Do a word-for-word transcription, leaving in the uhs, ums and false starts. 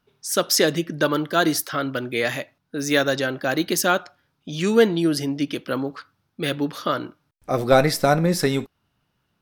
सबसे अधिक दमनकारी स्थान बन गया है। ज्यादा जानकारी के साथ यूएन न्यूज़ हिंदी के प्रमुख महबूब खान। अफगानिस्तान में संयुक्त